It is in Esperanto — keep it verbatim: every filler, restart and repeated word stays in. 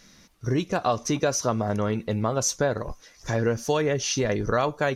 Rika altigas la manojn en malespero, kaj refoje ŝiaj raŭkaj